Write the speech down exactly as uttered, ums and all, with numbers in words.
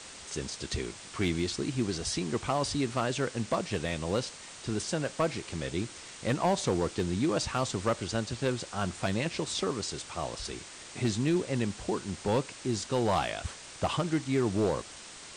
Institute. Previously, he was a senior policy advisor and budget analyst to the Senate Budget Committee and also worked in the U S House of Representatives on financial services policy. His new and important book is Goliath, The Hundred-Year War,